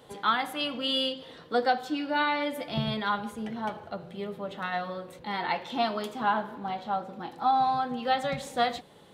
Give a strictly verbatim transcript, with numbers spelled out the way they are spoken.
Honestly, we look up to you guys, and obviously you have a beautiful child, and I can't wait to have my child of my own. You guys are such